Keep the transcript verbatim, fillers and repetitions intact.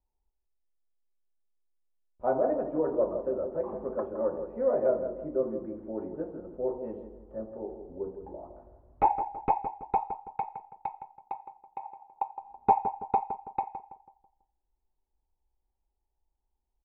Hi, my name is George Balmaceda, Tycoon percussion artist. Here I have the T W B forty. This is a four inch tempo wood block.